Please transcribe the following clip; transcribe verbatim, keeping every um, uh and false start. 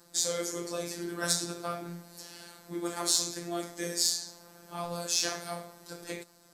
So if we play through the rest of the pattern, we would have something like this. I'll uh, shout out the pick.